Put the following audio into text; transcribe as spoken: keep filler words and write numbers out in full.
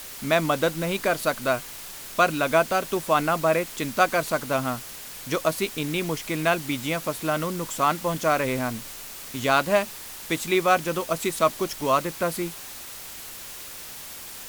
ਮੈਂ ਮਦਦ ਨਹੀਂ ਕਰ ਸਕਦਾ, ਪਰ ਲਗਾਤਾਰ ਤੂਫਾਨਾਂ ਬਾਰੇ ਚਿੰਤਾ ਕਰ ਸਕਦਾ ਹਾਂ ਜੋ ਅਸੀਂ ਇੰਨੀ ਮੁਸ਼ਕਿਲ ਨਾਲ ਬੀਜੀਆਂ ਫ਼ਸਲਾਂ ਨੂੰ ਨੁਕਸਾਨ ਪਹੁੰਚਾ ਰਹੇ ਹਨ। ਯਾਦ ਹੈ ਪਿਛਲੀ ਵਾਰ ਜਦੋਂ ਅਸੀਂ ਸਭ ਕੁਝ ਗੁਆ ਦਿੱਤਾ ਸੀ?